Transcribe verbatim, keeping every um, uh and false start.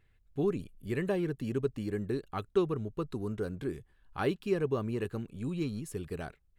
பூரி இரண்டாயிரத்து இருபத்து இரண்டு அக்டோபர் முப்பத்து ஒன்று அன்று ஐக்கிய அரபு அமீரகம் யுஏஇ செல்கிறார்.